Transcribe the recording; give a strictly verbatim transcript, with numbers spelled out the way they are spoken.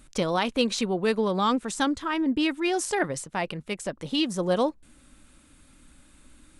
Still, I think she will wiggle along for some time and be of real service if I can fix up the heaves a little.